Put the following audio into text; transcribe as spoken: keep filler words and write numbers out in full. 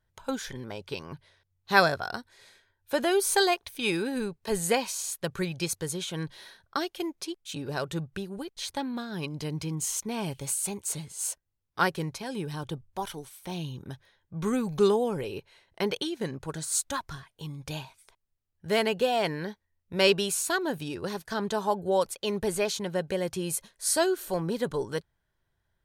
potion-making. However, for those select few who possess the predisposition, I can teach you how to bewitch the mind and ensnare the senses. I can tell you how to bottle fame, brew glory, and even put a stopper in death. Then again, maybe some of you have come to Hogwarts in possession of abilities so formidable that